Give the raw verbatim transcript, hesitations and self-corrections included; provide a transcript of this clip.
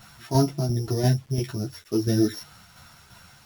Frontman Grant Nicholas for those.